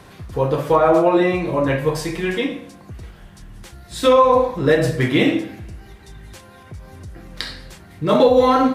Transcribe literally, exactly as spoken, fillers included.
for the firewalling or network security. So let's begin. Number one,